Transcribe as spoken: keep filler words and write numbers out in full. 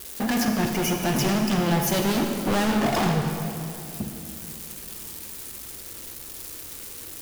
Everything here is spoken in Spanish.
Destaca su participación en la serie Wild On.